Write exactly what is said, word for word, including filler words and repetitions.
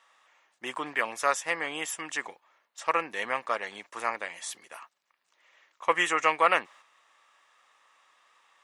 미군 병사 세 명이 숨지고 서른네 명가량이 부상당했습니다. 커비 조정관은